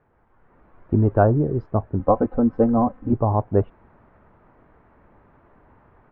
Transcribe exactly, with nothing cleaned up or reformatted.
Die Medaille ist nach dem Baritonsänger Eberhard Wecht